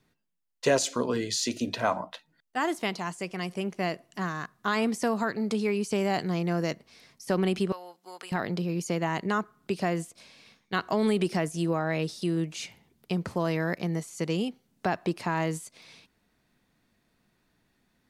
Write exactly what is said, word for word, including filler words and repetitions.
desperately seeking talent. That is fantastic. And I think that uh, I am so heartened to hear you say that. And I know that so many people will be heartened to hear you say that, not because, not only because you are a huge employer in this city, but because